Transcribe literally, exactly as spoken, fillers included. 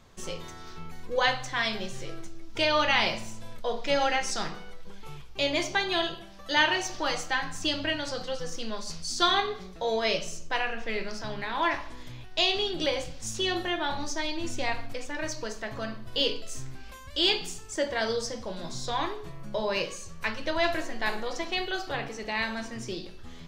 is it? What time is it? ¿Qué hora es? ¿O qué horas son? En español, la respuesta siempre nosotros decimos son o es para referirnos a una hora. En inglés siempre vamos a iniciar esa respuesta con it's. It's se traduce como son o es. Aquí te voy a presentar dos ejemplos para que se te haga más sencillo.